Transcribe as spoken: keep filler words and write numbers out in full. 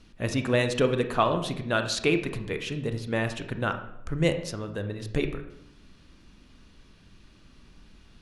As he glanced over the columns, he could not escape the conviction that his master could not permit some of them in his paper.